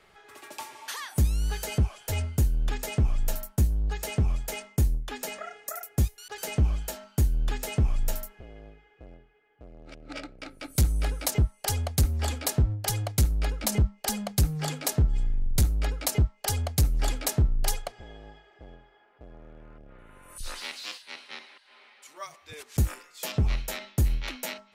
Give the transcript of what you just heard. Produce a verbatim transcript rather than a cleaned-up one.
Drop that bitch.